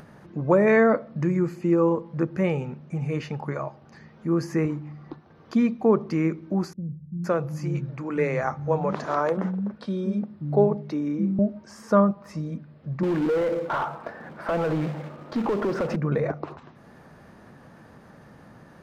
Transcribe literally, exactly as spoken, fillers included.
Where do you feel the pain in Haitian Creole? You will say, Ki kote ou senti douleur? One more time. Ki kote ou senti douleur? Finally, ki kote ou senti douleur?